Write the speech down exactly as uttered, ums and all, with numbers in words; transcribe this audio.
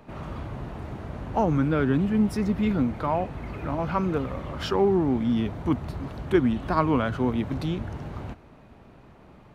澳门的人均 G D P 很高，然后他们的收入也不对比大陆来说也不低。